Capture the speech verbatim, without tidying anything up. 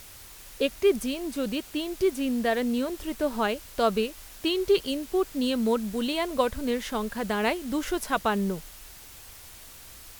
একটি জিন যদি তিনটি জিন দ্বারা নিয়ন্ত্রিত হয়, তবে তিনটি ইনপুট নিয়ে মোট বুলিয়ান গঠনের সংখ্যা দাঁড়ায় দুশো ছাপান্ন।